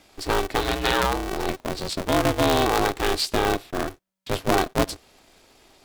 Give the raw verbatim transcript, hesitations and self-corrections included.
time coming now? Like, was this affordable? All that kind of stuff? Or just what? What's